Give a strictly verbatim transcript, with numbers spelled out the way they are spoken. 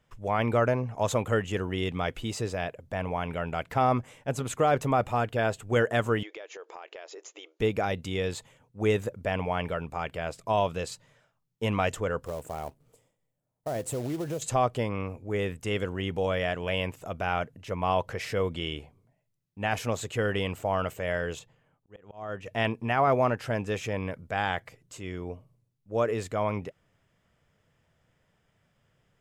Weingarten. Also encourage you to read my pieces at ben weingarten dot com and subscribe to my podcast wherever you get your podcasts. It's the Big Ideas with Ben Weingarten podcast. All of this in my Twitter profile. All right, so we were just talking with David Reboy at length about Jamal Khashoggi, national security and foreign affairs writ large, and now I want to transition back to what is going to